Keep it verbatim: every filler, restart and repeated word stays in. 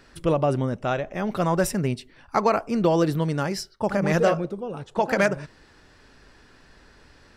pela base monetária, é um canal descendente. Agora, em dólares nominais, qualquer é merda... É muito volátil. Qualquer merda...